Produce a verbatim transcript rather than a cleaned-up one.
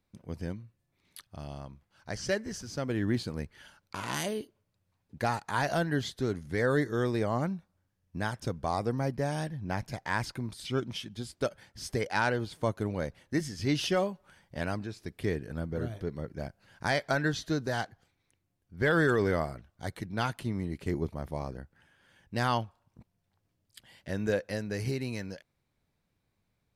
with him. Um, I said this to somebody recently. I got, I understood very early on not to bother my dad, not to ask him certain shit, just to stay out of his fucking way. This is his show, and I'm just a kid, and I better right. put my that. I understood that very early on. I could not communicate with my father. Now, and the and the hitting and the